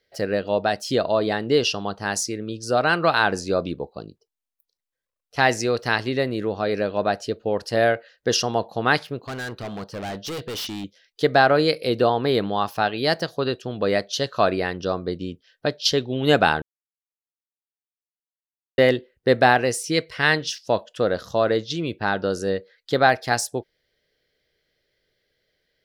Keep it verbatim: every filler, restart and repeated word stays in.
رقابتی آینده شما تأثیر میگذارن را ارزیابی بکنید. تجزیه و تحلیل نیروهای رقابتی پورتر به شما کمک میکنن تا متوجه بشید که برای ادامه موفقیت خودتون باید چه کاری انجام بدید و چگونه برنامه به بررسی پنج فاکتور خارجی میپردازه که بر کسب و